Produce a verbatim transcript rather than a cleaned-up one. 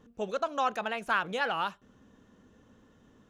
ผมก็ต้องนอนกับแมลงสาบเงี้ยเหรอ